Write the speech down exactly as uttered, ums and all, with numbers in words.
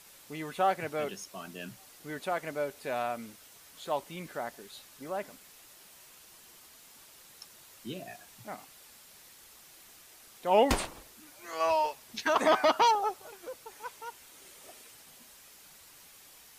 We were talking about. I just spawned in. We were talking about um, saltine crackers. You like them? Yeah. Oh. Don't. No.